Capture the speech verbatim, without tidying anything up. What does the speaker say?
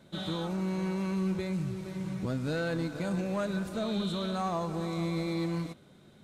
به وذلك هو الفوز العظيم.